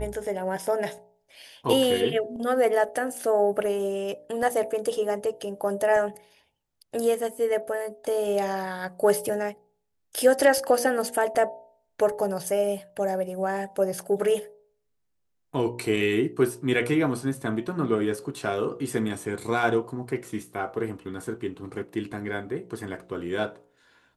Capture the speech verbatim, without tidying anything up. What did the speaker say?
del Amazonas. Ok. Y uno relatan sobre una serpiente gigante que encontraron. Y es así de ponerte a cuestionar qué otras cosas nos falta por conocer, por averiguar, por descubrir. Ok, pues mira que digamos en este ámbito no lo había escuchado y se me hace raro como que exista, por ejemplo, una serpiente, un reptil tan grande, pues en la actualidad.